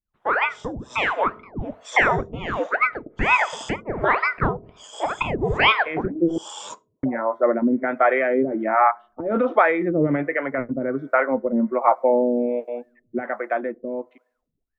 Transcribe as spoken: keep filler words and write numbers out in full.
La verdad me encantaría ir allá. Hay otros países obviamente que me encantaría visitar, como por ejemplo Japón, la capital de Tokio.